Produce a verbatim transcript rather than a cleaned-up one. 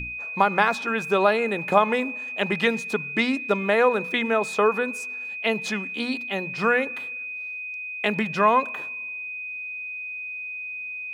My master is delaying in coming, and begins to beat the male and female servants, and to eat and drink and be drunk.